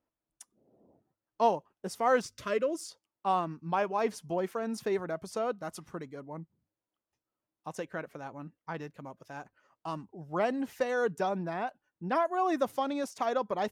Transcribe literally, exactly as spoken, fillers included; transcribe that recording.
Oh, as far as titles, um, My Wife's Boyfriend's Favorite Episode. That's a pretty good one. I'll take credit for that one. I did come up with that. Um, Ren Fair Done That. Not really the funniest title, but I